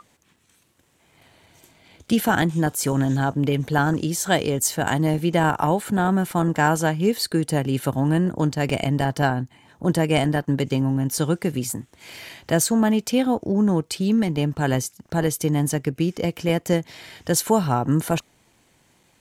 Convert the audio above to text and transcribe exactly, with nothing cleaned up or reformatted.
Die Vereinten Nationen haben den Plan Israels für eine Wiederaufnahme von Gaza-Hilfsgüterlieferungen unter geänderter, unter geänderten Bedingungen zurückgewiesen. Das humanitäre UNO-Team in dem Paläst- Palästinensergebiet erklärte, das Vorhaben